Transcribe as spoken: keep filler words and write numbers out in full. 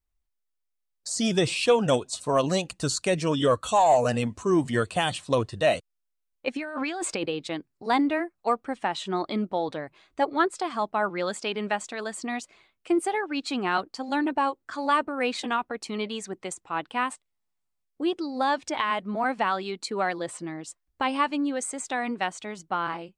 See the show notes for a link to schedule your call and improve your cash flow today. If you're a real estate agent, lender, or professional in Boulder that wants to help our real estate investor listeners, consider reaching out to learn about collaboration opportunities with this podcast. We'd love to add more value to our listeners by having you assist our investors by